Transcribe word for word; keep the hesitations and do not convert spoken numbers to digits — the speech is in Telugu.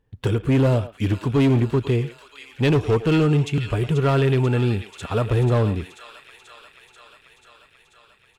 తలుపు ఇలా ఇరుక్కుపోయి ఉండిపోతే నేను హోటల్లో నుంచి బయటకు రాలేనేమోనని చాలా భయంగా ఉంది.